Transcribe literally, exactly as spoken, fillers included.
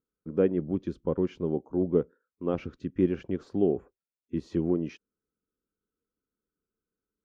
когда-нибудь из порочного круга наших теперешних слов, из всего ничтожного.